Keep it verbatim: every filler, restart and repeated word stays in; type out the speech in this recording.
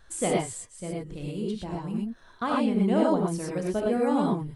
"Sis," said the page, bowing, "I am in no one's service but your own.